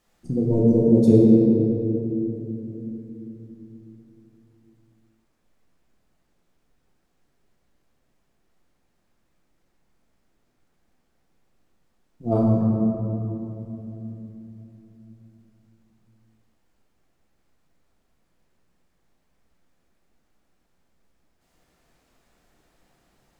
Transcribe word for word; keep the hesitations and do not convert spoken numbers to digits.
दबाव में रखना चाहिए। हाँ।